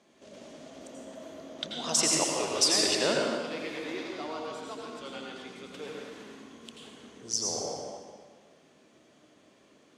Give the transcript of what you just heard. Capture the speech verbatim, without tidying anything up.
Du hast jetzt noch irgendwas für dich, ne? So.